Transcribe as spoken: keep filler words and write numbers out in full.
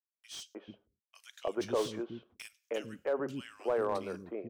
of the coaches and every player on their team.